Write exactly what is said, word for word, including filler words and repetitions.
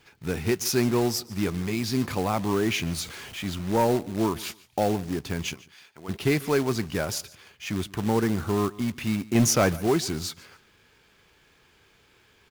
The hit singles, the amazing collaborations, she's well worth all of the attention. And when K-Flay was a guest, she was promoting her E P Inside Voices,